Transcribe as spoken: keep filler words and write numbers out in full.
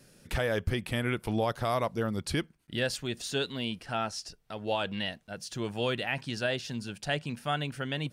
K A P candidate for Leichhardt up there in the tip? Yes, we've certainly cast a wide net. That's to avoid accusations of taking funding from any